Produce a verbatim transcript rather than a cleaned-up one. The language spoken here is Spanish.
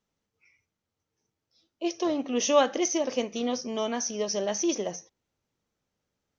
Esto incluyó a trece argentinos no nacidos en las islas.